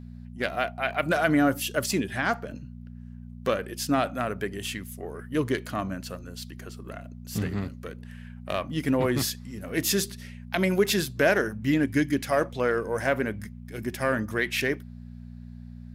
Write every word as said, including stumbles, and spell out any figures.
Yeah, I, I've not, I mean, I've, I've seen it happen, but it's not, not a big issue for, you'll get comments on this because of that statement, mm-hmm. but um, you can always, you know, it's just, I mean, which is better, being a good guitar player or having a, a guitar in great shape?